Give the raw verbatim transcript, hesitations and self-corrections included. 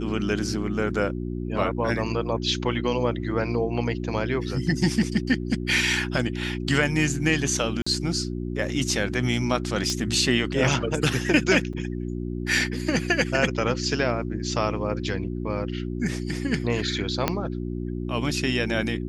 ıvırları zıvırları da Ya var. abi Hani adamların atış poligonu var. Güvenli olmama ihtimali yok zaten. hani güvenliğinizi neyle sağlıyorsunuz? Ya içeride mühimmat var işte bir şey yok en Ya fazla. her taraf silah abi. Sar var, canik var. Ne istiyorsan var. Ama şey yani hani